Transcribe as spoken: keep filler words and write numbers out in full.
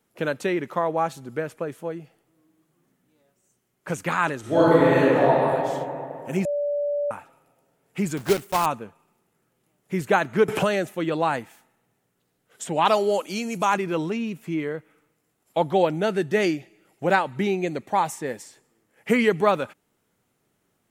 Can I tell you the car wash is the best place for you? Because God is working in the car wash. And he's God. He's a good father. He's got good plans for your life. So I don't want anybody to leave here or go another day without being in the process. Hear your brother.